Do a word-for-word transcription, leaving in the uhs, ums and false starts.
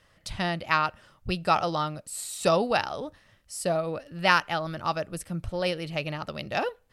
Turned out we got along so well. So that element of it was completely taken out the window.